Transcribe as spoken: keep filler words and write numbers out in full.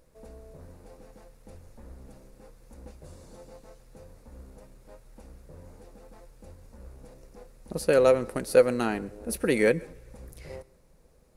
I'll say eleven point seven nine. That's pretty good.